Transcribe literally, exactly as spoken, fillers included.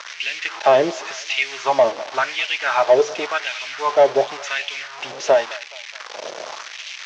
Atlantic Times ist Theo Sommer, langjähriger Herausgeber der Hamburger Wochenzeitung Die Zeit.